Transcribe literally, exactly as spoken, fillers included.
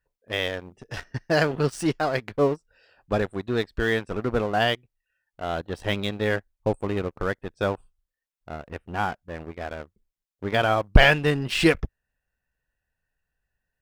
and we'll see how it goes. But if we do experience a little bit of lag, uh, just hang in there. Hopefully, it'll correct itself. Uh, if not, then we gotta we gotta abandon ship.